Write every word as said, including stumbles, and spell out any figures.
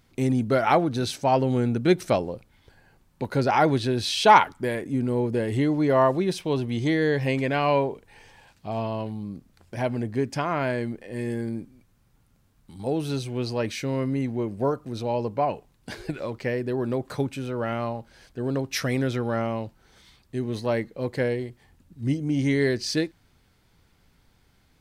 any better. I was just following the big fella because I was just shocked that, you know, that here we are. We are supposed to be here hanging out, um, having a good time. And Moses was like showing me what work was all about. Okay. There were no coaches around. There were no trainers around. It was like, okay, meet me here at six.